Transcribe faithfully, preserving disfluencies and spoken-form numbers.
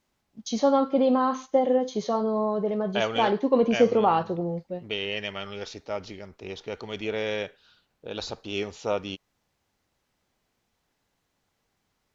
Ci sono anche dei master, ci sono delle È un- magistrali. Tu come ti è sei trovato un- comunque? Bene, ma è un'università gigantesca, è come dire eh, la Sapienza di